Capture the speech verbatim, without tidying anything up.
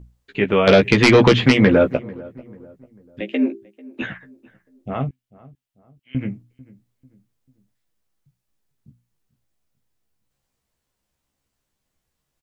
उसके द्वारा किसी को कुछ नहीं मिला था। लेकिन हाँ। हम्म,